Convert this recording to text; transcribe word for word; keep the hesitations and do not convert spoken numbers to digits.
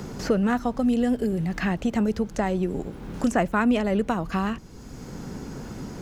ส่วนมากเขาก็มีเรื่องอื่นนะคะที่ทำให้ทุกข์ใจอยู่คุณสายฟ้ามีอะไรหรือเปล่าคะ